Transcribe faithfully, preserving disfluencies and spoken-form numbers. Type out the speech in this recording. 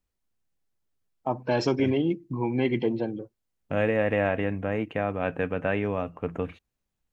अब पैसों की नहीं, घूमने की टेंशन लो। अरे अरे आर्यन भाई, क्या बात है, बताइए आपको तो।